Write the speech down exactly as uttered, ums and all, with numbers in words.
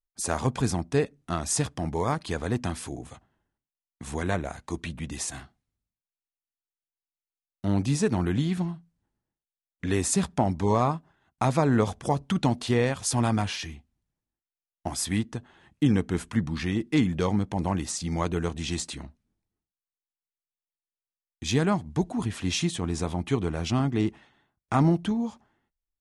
Ça représentait un serpent-boa qui avalait un fauve. Voilà la copie du dessin. On disait dans le livre « Les serpents-boas avalent leur proie tout entière sans la mâcher. Ensuite, ils ne peuvent plus bouger et ils dorment pendant les six mois de leur digestion. » J'ai alors beaucoup réfléchi sur les aventures de la jungle et, à mon tour,